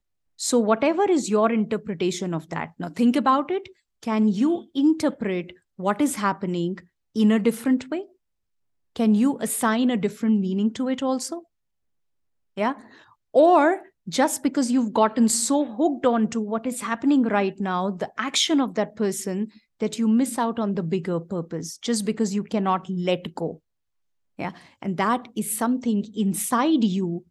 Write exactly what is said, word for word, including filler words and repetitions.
So whatever is your interpretation of that, now think about it. Can you interpret what is happening in a different way? Can you assign a different meaning to it also? Yeah. Or just because you've gotten so hooked on to what is happening right now, the action of that person, that you miss out on the bigger purpose just because you cannot let go. Yeah. And that is something inside you